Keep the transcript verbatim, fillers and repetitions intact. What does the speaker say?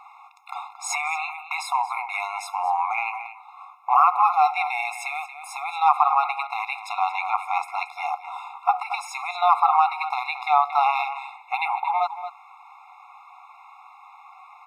Civil disobedience movement. Mahatma Gandhi ने civil civil नाफरमानी की तहरीक चलाने का फैसला किया। अब देखिए सिविल नाफरमानी की तहरीक क्या होता है, यानी हुकूमत